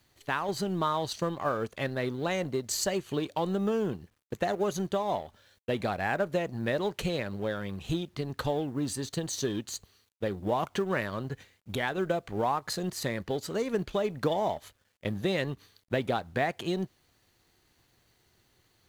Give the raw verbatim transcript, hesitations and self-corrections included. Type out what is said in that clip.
thousand miles from Earth, and they landed safely on the moon. But that wasn't all. They got out of that metal can wearing heat and cold-resistant suits. They walked around, gathered up rocks and samples. So they even played golf. And then they got back in